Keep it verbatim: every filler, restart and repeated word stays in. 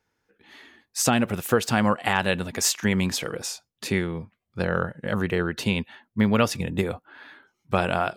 signed up for the first time or added like a streaming service to their everyday routine. I mean, what else are you going to do? But uh,